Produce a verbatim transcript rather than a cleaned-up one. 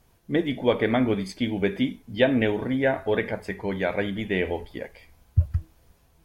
Medikuak emango dizkigu beti jan-neurria orekatzeko jarraibide egokiak.